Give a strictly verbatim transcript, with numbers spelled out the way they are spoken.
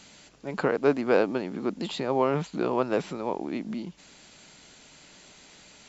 Then character development, if you could teach Singaporeans students one lesson what would it be?